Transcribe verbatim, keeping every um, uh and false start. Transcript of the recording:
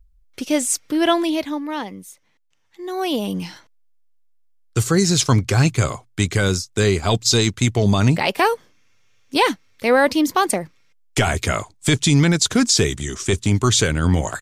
because we would only hit home runs. Annoying. The phrase is from Geico because they help save people money? Geico? Yeah, they were our team sponsor. Geico. fifteen minutes could save you fifteen percent or more.